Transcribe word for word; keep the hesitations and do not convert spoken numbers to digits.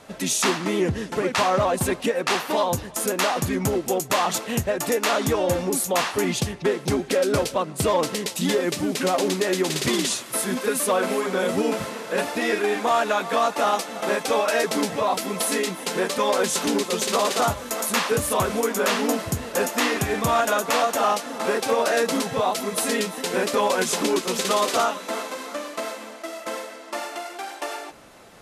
Ti shumë mirë, prej paraj se ke bo fan, se na dy mu bo bashk, e dina jo mus ma prish, bek nuk e lo pa t'zon, ti e bukra unë e jo mbish. Sytë saj muj me hup, e tiri mala gata, me to e du pa funcin, me to e shkurt është nata. Sytë saj muj me hup, e tiri mala gata, me to e du pa funcin, me to e shkurt është nata.